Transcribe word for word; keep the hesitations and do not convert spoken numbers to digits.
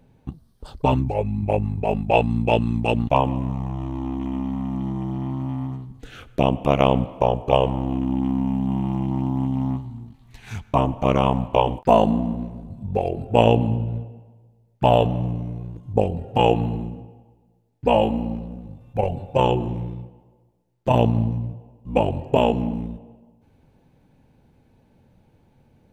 Bum bum bum bum bum bum bum bum. Bum ba-dum bum bum. Bum ba-dum bum bum. Bum bum. Bum bum bum. Bum bum bum. Bum bum bum.